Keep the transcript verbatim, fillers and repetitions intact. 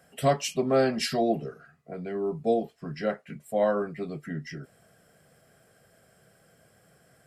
touched the man's shoulder, and they were both projected far into the future.